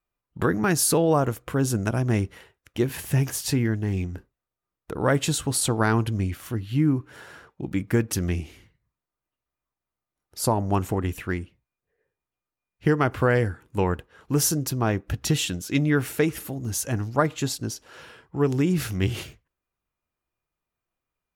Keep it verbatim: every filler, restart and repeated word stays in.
Bring my soul out of prison, that I may give thanks to your name. The righteous will surround me, for you will be good to me. Psalm one forty-three. Hear my prayer, Lord. Listen to my petitions. In your faithfulness and righteousness, relieve me.